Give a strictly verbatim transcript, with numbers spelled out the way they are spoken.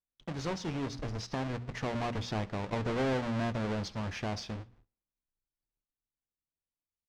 It is also used as the standard patrol motorcycle of the Royal Netherlands Marechaussee.